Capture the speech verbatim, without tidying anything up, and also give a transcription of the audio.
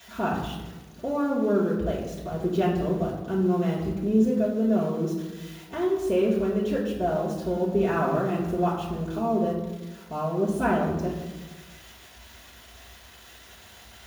hushed, or were replaced by the gentle but unromantic music of the nose, and save when the church bells tolled the hour and the watchman called it, all was silent